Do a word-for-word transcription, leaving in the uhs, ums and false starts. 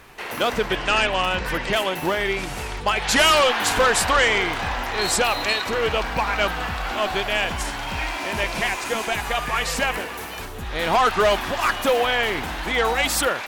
Nothing but nylon for Kellen Grady. Mike Jones, first three, is up and through the bottom of the net. And the Cats go back up by seven. And Hargrove blocked away the eraser.